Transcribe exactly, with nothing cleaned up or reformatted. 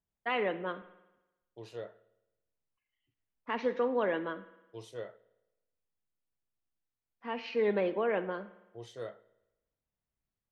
带人吗？不是，他是中国人吗？不是，他是美国人吗？不是，